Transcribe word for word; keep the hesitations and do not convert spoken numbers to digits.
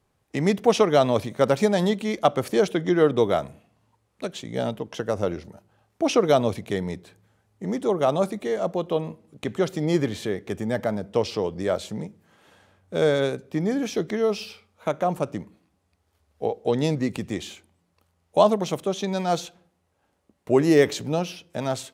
Η ΜΙΤ πώς οργανώθηκε? Καταρχήν ανήκει απευθείας στον κύριο Ερντογάν. Εντάξει, για να το ξεκαθαρίζουμε. Πώς οργανώθηκε η ΜΙΤ? Η ΜΙΤ οργανώθηκε από τον... και ποιος την ίδρυσε και την έκανε τόσο διάσημη? Ε, την ίδρυσε ο κύριος Χακάμ Φατίμ, ο, ο νυν διοικητής. Ο άνθρωπος αυτός είναι ένας πολύ έξυπνος, ένας